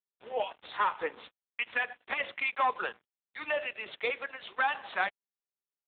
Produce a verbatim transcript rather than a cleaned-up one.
What's happened? It's that pesky goblin. You let it escape and it's ransacked